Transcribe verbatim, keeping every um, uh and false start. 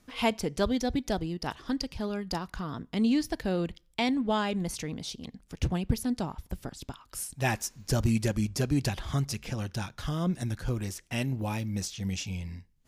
Head to w w w dot hunt a killer dot com and use the code N Y Mystery Machine for twenty percent off the first box. That's w w w dot hunt a killer dot com and the code is N Y Mystery Machine.